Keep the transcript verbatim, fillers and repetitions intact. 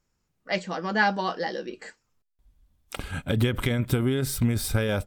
egyharmadába lelövik. Egyébként Will Smith helyett